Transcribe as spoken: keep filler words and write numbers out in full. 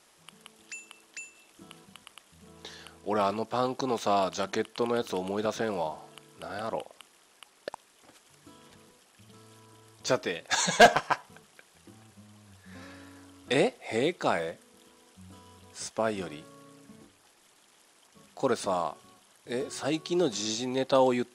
俺あのパンクのさジャケットのやつ思い出せんわ。なんやろ。ちゃてえ陛下へスパイよりこれさえ最近の時事ネタを言っ